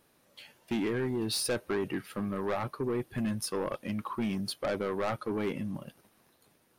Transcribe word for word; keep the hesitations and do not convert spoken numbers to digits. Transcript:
The area is separated from the Rockaway Peninsula in Queens by the Rockaway Inlet.